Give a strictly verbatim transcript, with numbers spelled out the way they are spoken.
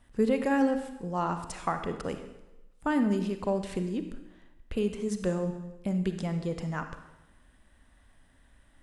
Purigailov laughed heartily. Finally he called Philippe, paid his bill, and began getting up.